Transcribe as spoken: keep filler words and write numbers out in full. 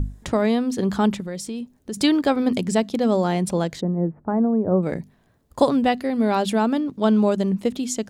Moratoriums and controversy, the Student Government Executive Alliance election is finally over. Colton Becker and Miraj Rahman won more than fifty-six